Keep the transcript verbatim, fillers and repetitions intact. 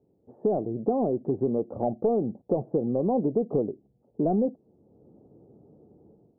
serre les dents et que je me cramponne quand c'est le moment de décoller. La méthode